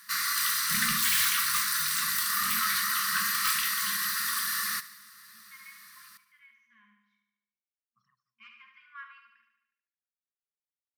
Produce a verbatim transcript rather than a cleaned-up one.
É que eu tenho um amigo que